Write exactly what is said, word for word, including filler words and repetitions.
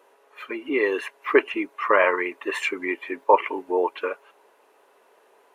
For years Pretty Prairie distributed bottled water